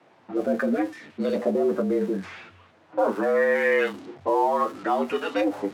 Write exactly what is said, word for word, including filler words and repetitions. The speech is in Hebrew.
לפרק הזה, ולקדם את הביזנס. אז, או down to the basics.